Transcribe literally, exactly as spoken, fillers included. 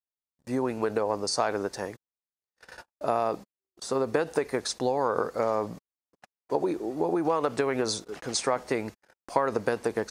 viewing window on the side of the tank. Uh, so the benthic Explorer, uh, what we what we wound up doing is constructing part of the benthic